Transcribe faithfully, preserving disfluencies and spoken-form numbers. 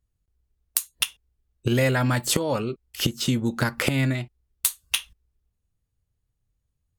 Lela macol kicibo kakene.